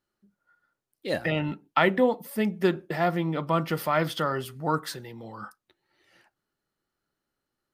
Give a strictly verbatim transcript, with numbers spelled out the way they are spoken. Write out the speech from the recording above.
Yeah. And I don't think that having a bunch of five stars works anymore.